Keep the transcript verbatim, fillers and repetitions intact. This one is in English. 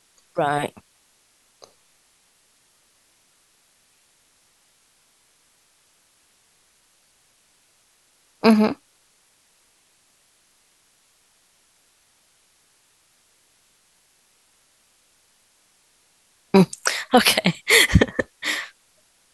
Right. Mm-hmm. Okay.